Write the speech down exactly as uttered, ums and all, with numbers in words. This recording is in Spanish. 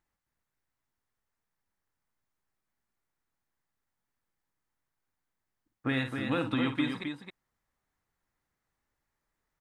Pues bueno, tú, yo pienso que